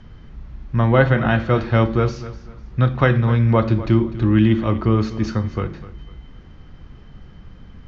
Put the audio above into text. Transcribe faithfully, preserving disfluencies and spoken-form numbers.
My wife and I felt helpless, not quite knowing what to do to relieve our girl's discomfort.